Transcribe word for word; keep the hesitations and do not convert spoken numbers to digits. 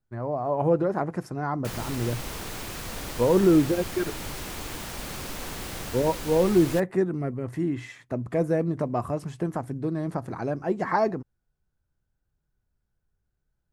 يعني هو هو دلوقتي على فكره في ثانويه عامه ابن عمي ده. بقول له يذاكر، وأ- واقول له يذاكر ما ما فيش. طب كذا يا ابني، طب بقى خلاص مش هتنفع في الدنيا، ينفع في العالم اي حاجه.